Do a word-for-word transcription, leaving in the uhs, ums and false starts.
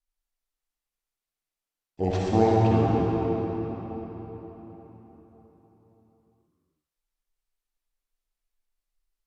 affronted,